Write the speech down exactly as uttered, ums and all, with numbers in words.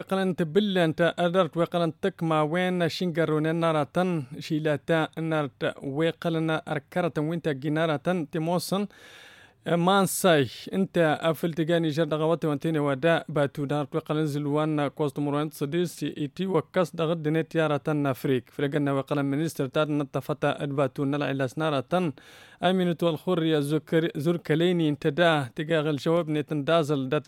قلن تبلا انت ادرت وقلن تكما وين شنقرون نارة شيلاتا نارت وقلن اركرة وانت جنارة تموصن مانساي انت افل تجاني جرد غواتي وانتيني ودا باتو دارت وقلن زلوان كوست مروان صديس ايتي وكاس دغد دنيت يارة نافريك فرقنا وقلن منستر تاد نتفتا ادباتو نلع الى سنارة امينة والخورية زركليني انتدا تقاغل جواب نيتن دازل دات